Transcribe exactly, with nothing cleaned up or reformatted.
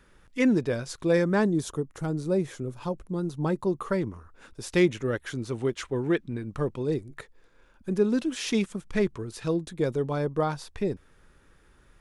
In the desk lay a manuscript translation of Hauptmann's Michael Kramer, the stage directions of which were written in purple ink, and a little sheaf of papers held together by a brass pin.